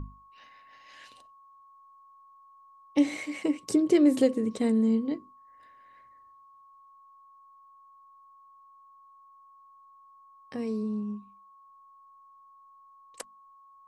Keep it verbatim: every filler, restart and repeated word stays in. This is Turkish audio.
Kim temizledi dikenlerini? Ay.